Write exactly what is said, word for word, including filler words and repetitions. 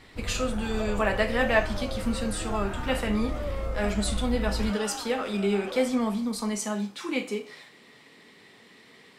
Quelque chose de, voilà, d'agréable à appliquer qui fonctionne sur euh, toute la famille. Euh, je me suis tournée vers celui de Respire, il est euh, quasiment vide, on s'en est servi tout l'été.